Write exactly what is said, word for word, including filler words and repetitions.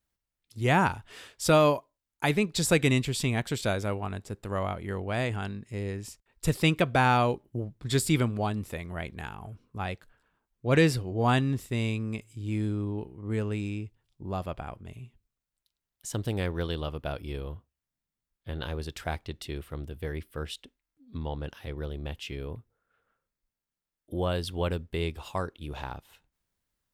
Yeah. So I think just like an interesting exercise I wanted to throw out your way, hun, is to think about just even one thing right now. Like, what is one thing you really love about me? Something I really love about you, and I was attracted to from the very first moment I really met you, was what a big heart you have.